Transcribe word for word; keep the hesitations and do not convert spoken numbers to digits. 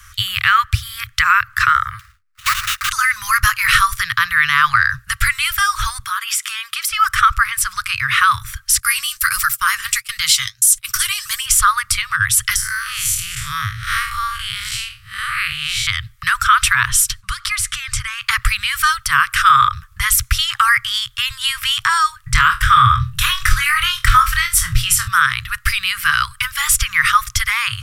E L P dot com. Learn more about your health in under an hour. The Prenuvo Whole Body Scan gives you a comprehensive look at your health, screening for over five hundred conditions, including many solid tumors. As no contrast. Book your scan today at Prenuvo dot com. That's P R E N U V O dot com. Gain clarity, confidence, and peace of mind with Prenuvo. Invest in your health today.